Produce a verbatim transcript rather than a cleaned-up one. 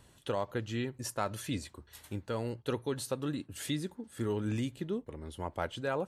troca de estado físico. Então, trocou de estado físico, virou líquido, pelo menos uma parte dela,